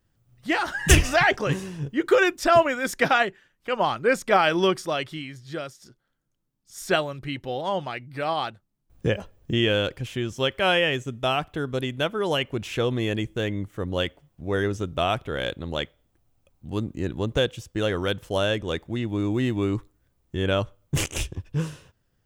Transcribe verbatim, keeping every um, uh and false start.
Yeah, exactly. You couldn't tell me this guy. Come on, this guy looks like he's just selling people. Oh my God. Yeah, he uh, because she was like, oh yeah, he's a doctor, but he never like would show me anything from like where he was a doctor at, and I'm like, wouldn't it, wouldn't that just be like a red flag? Like wee woo, wee woo, you know?